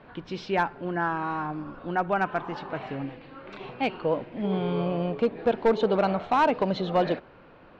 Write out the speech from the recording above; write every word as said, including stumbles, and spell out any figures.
che ci sia una, una buona partecipazione. Ecco, mh, che percorso dovranno fare, come si svolge?